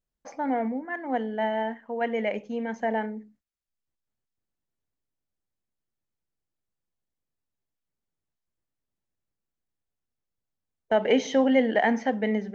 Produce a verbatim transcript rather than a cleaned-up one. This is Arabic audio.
اصلا عموما ولا هو اللي لقيتيه مثلا؟ طب ايه الشغل الانسب بالنسبة